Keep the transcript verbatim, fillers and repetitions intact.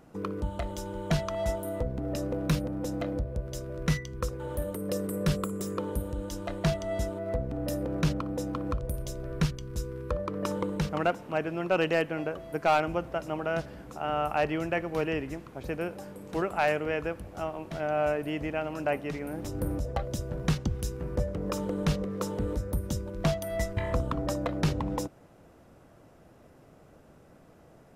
നമ്മുടെ മരുന്നുണ്ട റെഡി ആയിട്ടുണ്ട്. ഇത് കാണുമ്പോൾ നമ്മുടെ അരിയുണ്ടൊക്കെ പോലെ ഇരിക്കും, പക്ഷെ ഇത് ഫുൾ ആയുർവേദ രീതിയിലാണ് നമ്മൾ ഉണ്ടാക്കിയിരിക്കുന്നത്.